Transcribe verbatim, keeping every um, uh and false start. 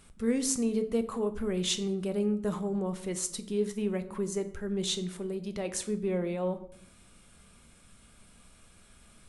Bruce needed their cooperation in getting the Home Office to give the requisite permission for Lady Dyke's reburial.